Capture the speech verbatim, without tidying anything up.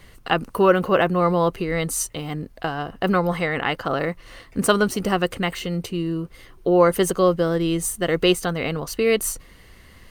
a quote-unquote abnormal appearance and uh, abnormal hair and eye color. And some of them seem to have a connection to or physical abilities that are based on their animal spirits.